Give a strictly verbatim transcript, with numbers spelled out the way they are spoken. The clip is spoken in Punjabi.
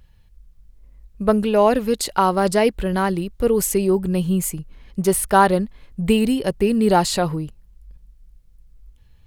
ਬੰਗਲੌਰ ਵਿੱਚ ਆਵਾਜਾਈ ਪ੍ਰਣਾਲੀ ਭਰੋਸੇਯੋਗ ਨਹੀਂ ਸੀ, ਜਿਸ ਕਾਰਨ ਦੇਰੀ ਅਤੇ ਨਿਰਾਸ਼ਾ ਹੋਈ।